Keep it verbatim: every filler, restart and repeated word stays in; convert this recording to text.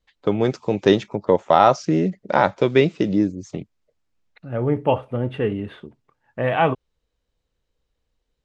tô muito contente com o que eu faço e, ah, tô bem feliz, assim. É, o importante é isso. É, agora